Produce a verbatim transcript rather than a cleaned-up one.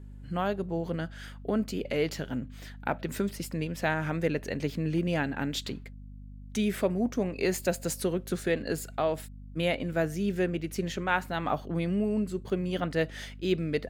Neugeborene und die Älteren. Ab dem fünfzigsten Lebensjahr haben wir letztendlich einen linearen Anstieg. Die Vermutung ist, dass das zurückzuführen ist auf mehr invasive medizinische Maßnahmen, auch immunsupprimierende, eben mit